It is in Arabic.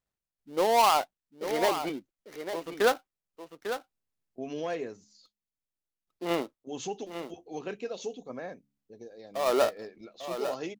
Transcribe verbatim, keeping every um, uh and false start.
نوع غناء جديد غناء كده صوته كده ومميز امم وصوته مم. وغير كده صوته كمان يعني اه لا, لا صوته آه لا. رهيب